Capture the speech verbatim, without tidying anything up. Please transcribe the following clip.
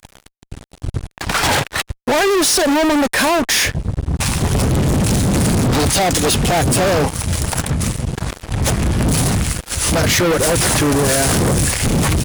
Why are you sitting home on the couch? On the top of this plateau. Not sure what altitude we're at.